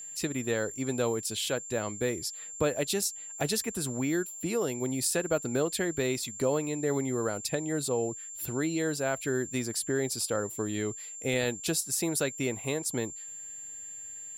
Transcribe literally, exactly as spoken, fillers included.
activity there, even though it's a shut down base. But I just I just get this weird feeling when you said about the military base, you going in there when you were around ten years old, three years after these experiences started for you, and just it seems like the enhancement